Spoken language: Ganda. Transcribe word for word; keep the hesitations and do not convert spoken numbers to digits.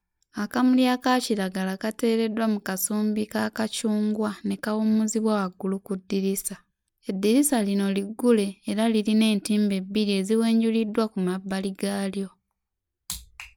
Akamuli aka kiragala kateereddwa mu kasumbi ka kacungwa ne kawummuzibwa waggulu ku ddirisa. Eddirisa lino liggule era lirina entimbe bbiri eziwenjuliddwa ku mabbali gaalyo.